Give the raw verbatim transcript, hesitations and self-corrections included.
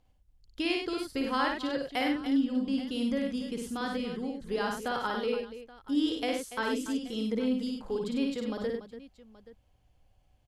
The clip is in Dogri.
केह् तुस बिहार च ऐम्मईयूडी केंदर दी किसमा दे रूप रियासता आह्‌ले ईऐस्सआईसी केंदरें गी खोजने च मदद